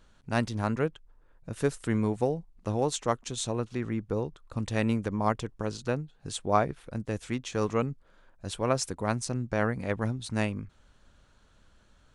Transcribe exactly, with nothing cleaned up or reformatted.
nineteen hundred, a fifth removal, the whole structure solidly rebuilt, containing the martyred president, his wife, and their three children, as well as the grandson bearing Abraham's name.